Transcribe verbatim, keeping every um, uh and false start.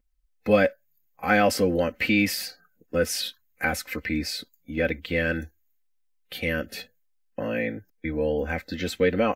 but I also want peace. Let's ask for peace yet again. Can't. Fine. We will have to just wait him out.